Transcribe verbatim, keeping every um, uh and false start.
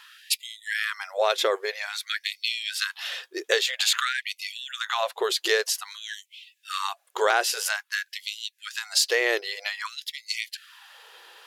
and watch our videos, might get news. And as you described, the older the golf course gets, the more uh, grasses that, that develop within the stand, you know, you ultimately have to